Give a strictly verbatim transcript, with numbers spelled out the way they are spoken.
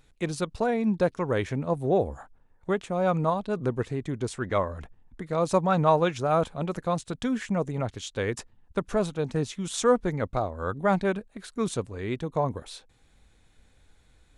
It is a plain declaration of war, which I am not at liberty to disregard, because of my knowledge that, under the Constitution of the United States, the President is usurping a power granted exclusively to Congress.